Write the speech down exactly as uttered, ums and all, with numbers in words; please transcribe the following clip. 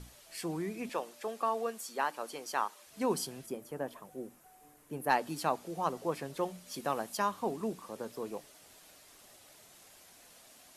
属于一种中高温挤压条件下釉形剪切的产物，并在地壳固化的过程中起到了加厚陆壳的作用。